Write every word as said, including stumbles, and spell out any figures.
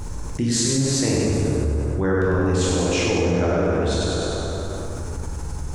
He seemed sane, whereupon they swung ashore and got others.